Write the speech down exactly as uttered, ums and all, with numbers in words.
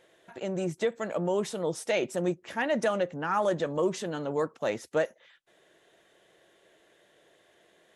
in these different emotional states, and we kind of don't acknowledge emotion in the workplace, but